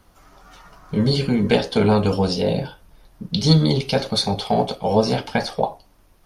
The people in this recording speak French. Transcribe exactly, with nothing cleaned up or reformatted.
huit rue Berthelin de Rosières, dix mille quatre cent trente Rozière-près-Troyes